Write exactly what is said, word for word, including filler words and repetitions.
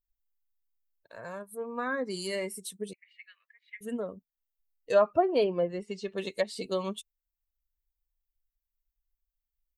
Ave Maria, esse tipo de castigo eu nunca tive, não. Eu apanhei, mas esse tipo de castigo eu não tive.